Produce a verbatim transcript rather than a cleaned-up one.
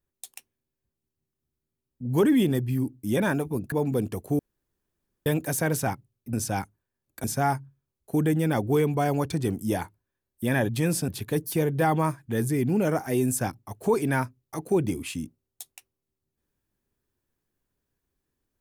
Gurbi na biyu yana nufin bambanta ko ‘yan ƙasarsa, jinsa, ƙasa ko don yana goyon bayan wata jam'iyya, yana da jinsin cikakkiyar dama da zai nuna ra'ayinsa a ko'ina a koda yaushe.